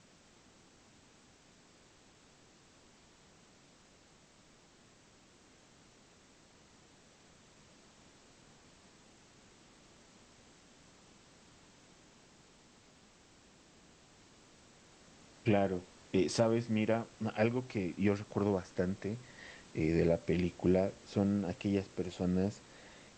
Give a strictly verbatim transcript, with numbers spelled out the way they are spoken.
Claro, eh, sabes, mira, algo que yo recuerdo bastante eh, de la película son aquellas personas